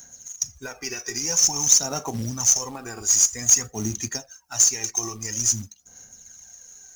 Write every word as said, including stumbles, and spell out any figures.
La piratería fue usada como una forma de resistencia política hacia el colonialismo.